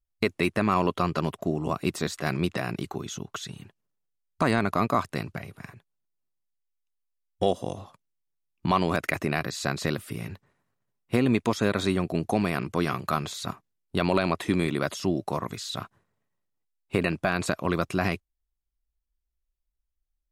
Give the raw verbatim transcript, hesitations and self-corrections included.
ettei tämä ollut antanut kuulua itsestään mitään ikuisuuksiin. Tai ainakaan kahteen päivään. Oho, Manu hetkähti nähdessään selfien. Helmi poseerasi jonkun komean pojan kanssa, ja molemmat hymyilivät suukorvissa. Heidän päänsä olivat lähe